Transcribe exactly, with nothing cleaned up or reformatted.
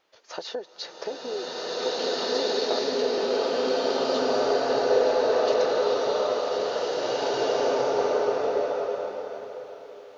사실 재택이 그렇게 나는